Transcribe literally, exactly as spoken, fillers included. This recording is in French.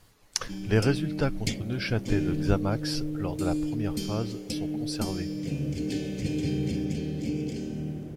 Les résultats contre Neuchâtel Xamax lors de la première phase sont conservés.